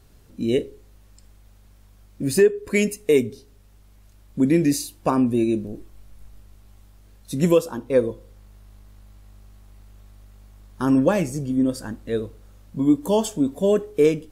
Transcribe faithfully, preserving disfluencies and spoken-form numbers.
Yeah. If you say print egg within this span variable to give us an error. And why is it giving us an error? Because we called egg